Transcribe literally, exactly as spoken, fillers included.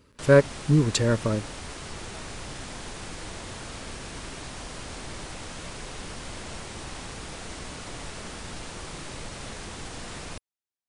In fact, we were terrified.